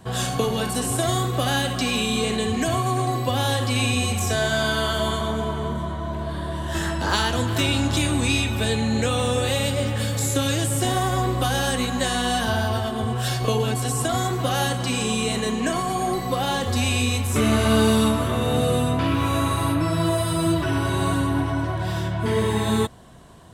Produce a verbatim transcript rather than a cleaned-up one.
But what's a somebody in a nobody town? I don't think you even know it. So you're somebody now. But what's a somebody in a nobody town?